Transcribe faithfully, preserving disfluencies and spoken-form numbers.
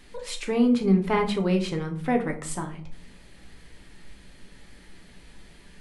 Strange an infatuation on Frederick's side.